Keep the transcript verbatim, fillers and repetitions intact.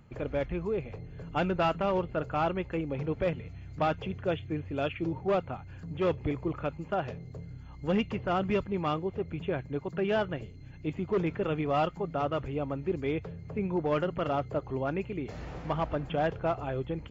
लेकर बैठे हुए हैं। अन्नदाता और सरकार में कई महीनों पहले बातचीत का सिलसिला शुरू हुआ था, जो अब बिल्कुल खत्म सा है। वही किसान भी अपनी मांगों से पीछे हटने को तैयार नहीं। इसी को लेकर रविवार को दादा भैया मंदिर में सिंघू बॉर्डर पर रास्ता खुलवाने के लिए महापंचायत का आयोजन किया।